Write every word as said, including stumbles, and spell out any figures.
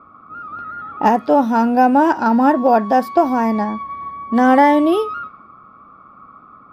এত হাঙ্গামা আমার বরদাস্ত হয় না। নারায়ণী